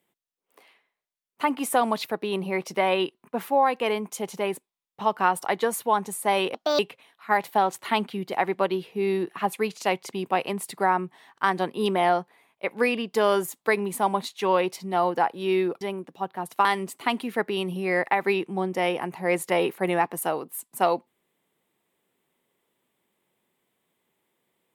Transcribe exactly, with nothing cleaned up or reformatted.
Thank you so much for being here today. Before I get into today's podcast, I just want to say a big heartfelt thank you to everybody who has reached out to me by Instagram and on email. It really does bring me so much joy to know that you are doing the podcast. And thank you for being here every Monday and Thursday for new episodes. So